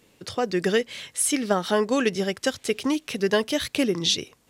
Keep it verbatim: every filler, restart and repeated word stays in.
trois degrés. Sylvain Ringot, le directeur technique de Dunkerque L N G.